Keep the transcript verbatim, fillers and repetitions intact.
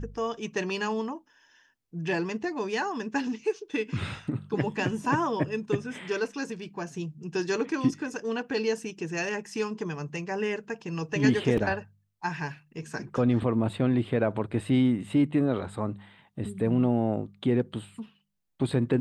hace todo y termina uno realmente agobiado mentalmente, como cansado. Entonces yo las clasifico así. Entonces yo lo que busco es una peli así, que sea de acción, que me mantenga alerta, que no tenga yo que estar... Ligera, Ajá, exacto. con información ligera, porque sí, sí tienes razón. Este, Ujú. uno quiere, pues, pues entender